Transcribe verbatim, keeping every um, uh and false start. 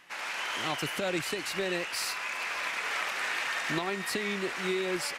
After thirty-six minutes, nineteen years